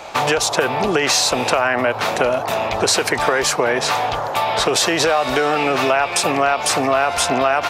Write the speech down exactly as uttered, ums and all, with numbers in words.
Just had leased some time at uh, Pacific Raceways. So she's out doing the laps and laps and laps and laps.